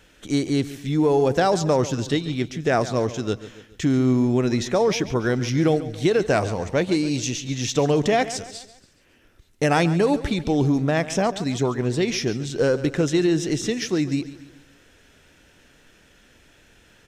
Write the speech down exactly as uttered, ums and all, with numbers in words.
If you owe one thousand dollars to the state, you give two thousand dollars to the to one of these scholarship programs, you don't get one thousand dollars back. You just, you just don't owe taxes. And I know people who max out to these organizations uh, because it is essentially the